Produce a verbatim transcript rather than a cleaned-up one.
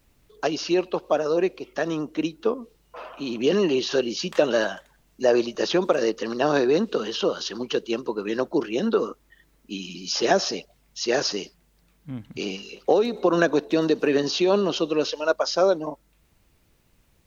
Hay ciertos paradores que están inscritos y bien le solicitan la, la habilitación para determinados eventos. Eso hace mucho tiempo que viene ocurriendo y se hace, se hace. Uh-huh. Eh, hoy, por una cuestión de prevención, nosotros la semana pasada no